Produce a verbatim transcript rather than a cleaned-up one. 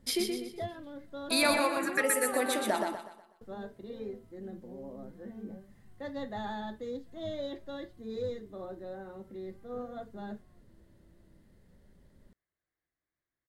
E alguma coisa parecida com Until Dawn. Христина Божия, когда ты спишь, то спи с Богом, Христос вас